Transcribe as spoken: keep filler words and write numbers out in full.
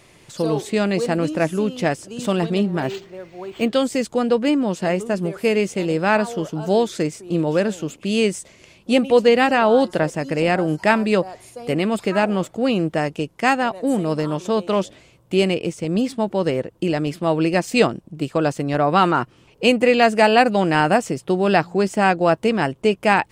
soluciones a nuestras luchas son las mismas. Entonces, cuando vemos a estas mujeres elevar sus voces y mover sus pies y empoderar a otras a crear un cambio, tenemos que darnos cuenta que cada uno de nosotros tiene ese mismo poder y la misma obligación, dijo la señora Obama. Entre las galardonadas estuvo la jueza guatemalteca